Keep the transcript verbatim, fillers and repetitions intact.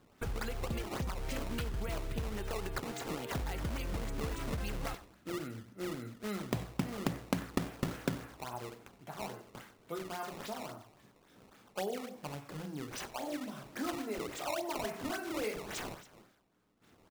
Mm, mm, mm, mm. Got it, got it. thirty-five of John. Oh my goodness, oh my goodness, oh my goodness.